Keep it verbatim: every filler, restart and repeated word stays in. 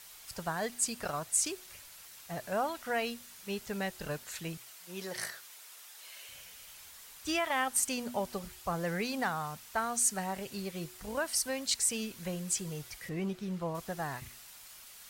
Auf der Welt sind gerade Zieg, ein Earl Grey mit einem Tröpfchen Milch. Tierärztin oder Ballerina, das wären ihre Berufswünsche gewesen, wenn sie nicht Königin geworden wäre.